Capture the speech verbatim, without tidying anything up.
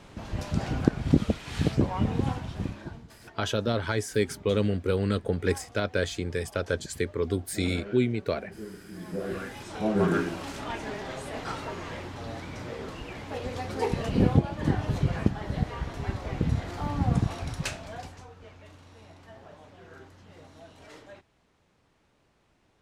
Așadar, hai să explorăm împreună complexitatea și intensitatea acestei producții uimitoare.